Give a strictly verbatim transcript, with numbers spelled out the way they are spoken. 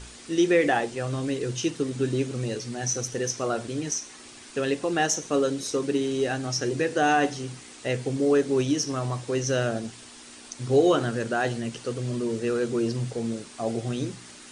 Liberdade é o nome, é o título do livro mesmo, né? Essas três palavrinhas. Então ele começa falando sobre a nossa liberdade, é, como o egoísmo é uma coisa boa, na verdade, né? Que todo mundo vê o egoísmo como algo ruim.